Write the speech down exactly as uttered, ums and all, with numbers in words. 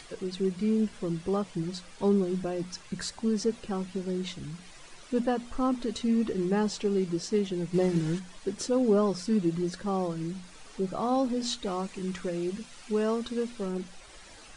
that was redeemed from bluffness only by its exquisite calculation. With that promptitude and masterly decision of manner that so well suited his calling, with all his stock in trade well to the front,